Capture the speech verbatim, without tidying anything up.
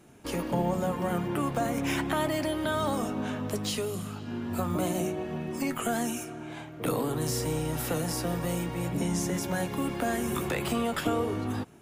You're all around Dubai. I didn't know that you could make me cry. Don't wanna see your face, so baby, this is my goodbye. I'm packing your clothes.